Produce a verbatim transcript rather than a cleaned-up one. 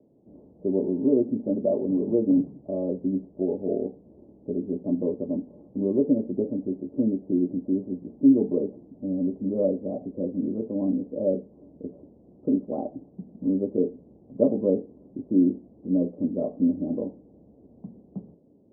So what we're really concerned about when we're rigging are these four holes that exist on both of them. When we're looking at the differences between the two, we can see this is the single break, and we can realize that because when we look along this edge, it's pretty flat. When we look at double break, you see the nose comes out from the handle.